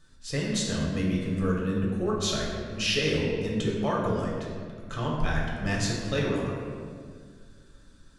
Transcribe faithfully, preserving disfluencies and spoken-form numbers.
Sandstone may be converted into quartzite and shale into argillite, a compact, massive clay rock.